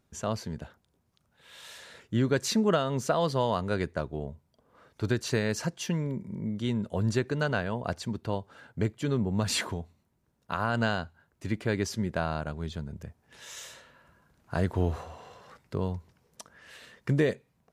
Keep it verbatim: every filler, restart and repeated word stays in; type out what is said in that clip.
싸웠습니다. 이유가 친구랑 싸워서 안 가겠다고. 도대체 사춘기는 언제 끝나나요? 아침부터 맥주는 못 마시고 아 나 들이켜야겠습니다 라고 해주셨는데 아이고 또 근데